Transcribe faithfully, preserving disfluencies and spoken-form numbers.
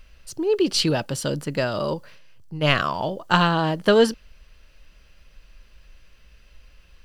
maybe two episodes ago now. Uh, those